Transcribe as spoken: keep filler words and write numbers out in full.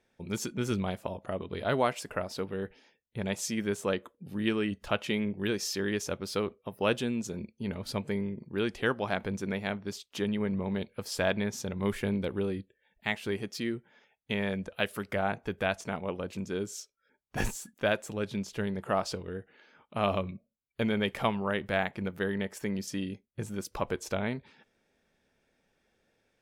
This, this is my fault, probably. I watched the crossover and I see this like really touching, really serious episode of Legends, and, you know, something really terrible happens and they have this genuine moment of sadness and emotion that really actually hits you. And I forgot that that's not what Legends is. That's, that's Legends during the crossover. Um, and then they come right back and the very next thing you see is this puppet Stein.